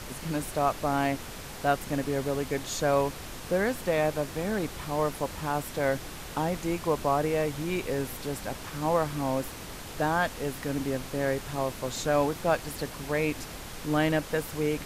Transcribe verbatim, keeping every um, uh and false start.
is going to stop by. That's going to be a really good show. Thursday, I have a very powerful pastor, I D Guabadia. He is just a powerhouse. That is going to be a very powerful show. We've got just a great lineup this week.